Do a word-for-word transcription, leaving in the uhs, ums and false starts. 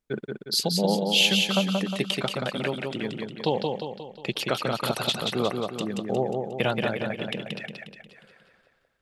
その瞬間で的確な色っていうのと、的確な形のルアーっていうのを選んであげなきゃいけない。